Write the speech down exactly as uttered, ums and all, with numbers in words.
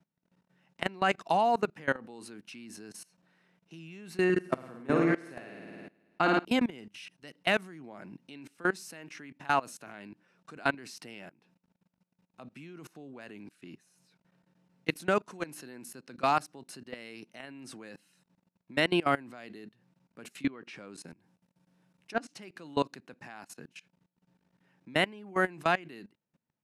And like all the parables of Jesus, he uses a familiar setting, an image that everyone in first century Palestine could understand. A beautiful wedding feast. It's no coincidence that the gospel today ends with, many are invited, but few are chosen. Just take a look at the passage. Many were invited